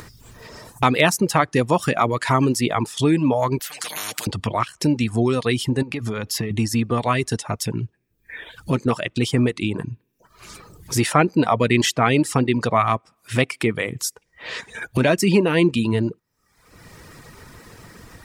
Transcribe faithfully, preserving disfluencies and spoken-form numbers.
Am ersten Tag der Woche aber kamen sie am frühen Morgen zum Grab und brachten die wohlriechenden Gewürze, die sie bereitet hatten, und noch etliche mit ihnen. Sie fanden aber den Stein von dem Grab weggewälzt. Und als sie hineingingen,